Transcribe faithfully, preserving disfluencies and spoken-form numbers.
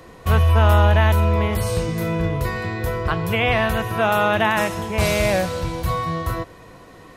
I thought I'd miss you, I never thought I'd care.